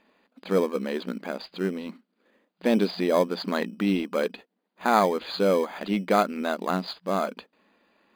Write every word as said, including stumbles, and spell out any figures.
A thrill of amazement passed through me. Fantasy all this might be, but how, if so, had he gotten that last thought?